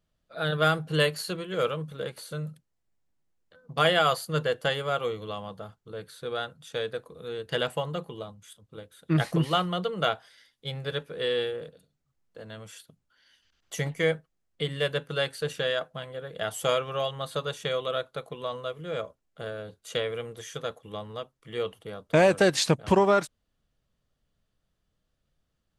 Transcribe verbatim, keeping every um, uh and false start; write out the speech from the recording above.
Yani ben Plex'i biliyorum. Plex'in bayağı aslında detayı var uygulamada. Plex'i ben şeyde e, telefonda kullanmıştım Plex'i. Ya kullanmadım da indirip e, denemiştim. Çünkü ille de Plex'e şey yapman gerek. Yani server olmasa da şey olarak da kullanılabiliyor ya. E, çevrim dışı da kullanılabiliyordu diye Evet, hatırlıyorum. evet, işte Yani Pro